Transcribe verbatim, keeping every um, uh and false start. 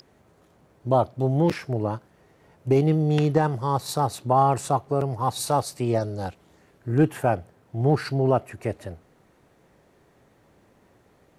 Bak bu muşmula benim midem hassas, bağırsaklarım hassas diyenler lütfen muşmula tüketin.